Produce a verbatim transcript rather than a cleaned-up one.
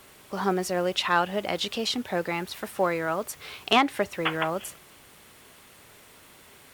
Oklahoma's early childhood education programs for four-year-olds and for three-year-olds,